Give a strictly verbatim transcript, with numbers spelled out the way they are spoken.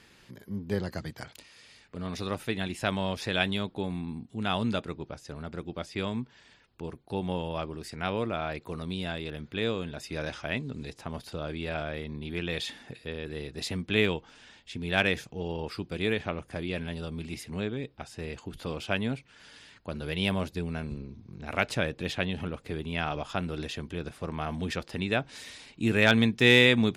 de la capital. Bueno, nosotros finalizamos el año con una honda preocupación, una preocupación por cómo ha evolucionado la economía y el empleo en la ciudad de Jaén, donde estamos todavía en niveles eh, de desempleo similares o superiores a los que había en el año dos mil diecinueve, hace justo dos años, cuando veníamos de una, una racha de tres años en los que venía bajando el desempleo de forma muy sostenida y realmente muy